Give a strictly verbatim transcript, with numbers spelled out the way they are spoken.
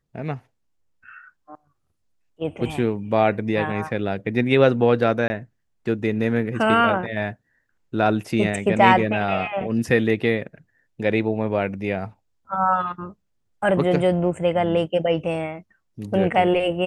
है ना। हाँ, ये तो कुछ है। बांट दिया कहीं हाँ। से लाके, जिनके पास बहुत ज्यादा है, जो देने में हिचकिचाते हाँ, हैं, लालची हैं क्या नहीं हिचकिचाते देना, हैं। उनसे लेके गरीबों में बांट दिया। हाँ, और जो ओके। जो दूसरे का लेके बैठे हैं, उनका एग्जैक्टली। लेके